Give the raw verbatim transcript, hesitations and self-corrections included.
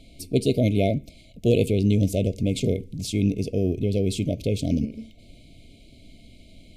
which they currently are. But if there's a new one set up to make sure the student is, oh, there's always student reputation on them.